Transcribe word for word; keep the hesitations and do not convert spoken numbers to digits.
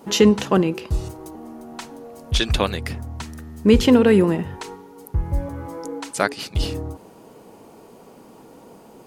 Gin Tonic. Gin Tonic. Mädchen oder Junge? Sag ich nicht.